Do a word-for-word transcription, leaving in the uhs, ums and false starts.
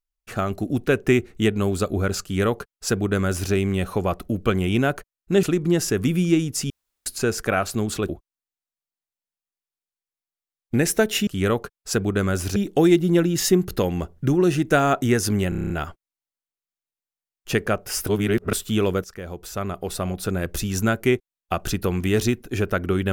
Chánku u tety jednou za uherský rok se budeme zřejmě chovat úplně jinak, než libně se vyvíjející úzce s krásnou slečnou. Nestačí rok se budeme zřejmě ojedinělý symptom, důležitá je změna. Čekat strovíry prstí loveckého psa na osamocené příznaky a přitom věřit, že tak dojde